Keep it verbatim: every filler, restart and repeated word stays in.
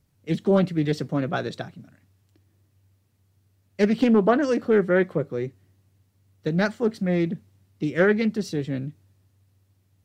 is going to be disappointed by this documentary. It became abundantly clear very quickly that Netflix made the arrogant decision